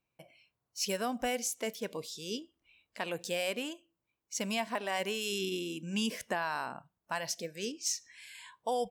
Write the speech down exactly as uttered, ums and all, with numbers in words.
Σχεδόν πέρσι τέτοια εποχή, καλοκαίρι, σε μια χαλαρή νύχτα Παρασκευής, ο